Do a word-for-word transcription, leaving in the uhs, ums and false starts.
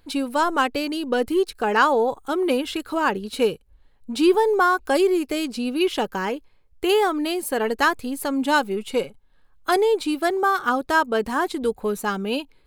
જીવવા માટેની બધી જ કળાઓ અમને શીખવાડી છે. જીવનમાં કઈ રીતે જીવી શકાય તે અમને સરળતાથી સમજાવ્યું છે અને જીવનમાં આવતા બધા જ દુઃખો સામે